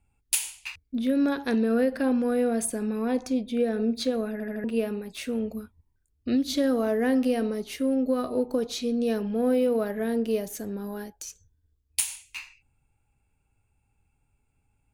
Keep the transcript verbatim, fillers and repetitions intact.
Juma ameweka moyo wa samawati juu ya mche wa rangi ya machungwa. Mche wa rangi ya machungwa uko chini ya moyo wa rangi ya samawati.